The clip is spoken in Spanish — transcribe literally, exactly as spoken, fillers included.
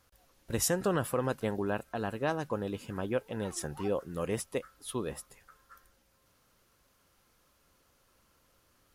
Presenta una forma triangular alargada con el eje mayor en el sentido noreste-sudeste.